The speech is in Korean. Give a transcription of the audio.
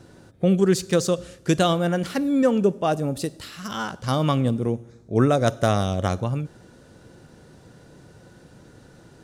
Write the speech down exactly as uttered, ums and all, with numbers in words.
공부를 시켜서 그 다음에는 한 명도 빠짐없이 다 다음 학년으로 올라갔다라고 합니다.